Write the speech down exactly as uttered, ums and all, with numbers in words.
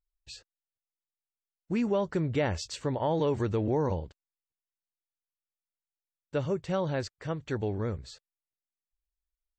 We welcome guests from all over the world. The hotel has comfortable rooms.